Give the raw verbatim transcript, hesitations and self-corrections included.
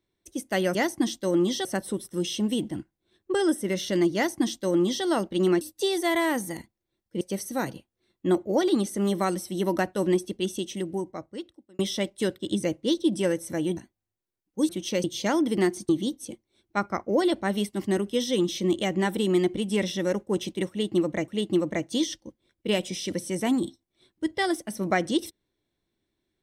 Стоял ясно, что он не жил с отсутствующим видом. Было совершенно ясно, что он не желал принимать «Сти, зараза!» крича в сваре. Но Оля не сомневалась в его готовности пресечь любую попытку помешать тетке из опеки делать свое дело. Пусть участничал двенадцати Вите, пока Оля, повиснув на руке женщины и одновременно придерживая рукой четырехлетнего братишку, прячущегося за ней, пыталась освободить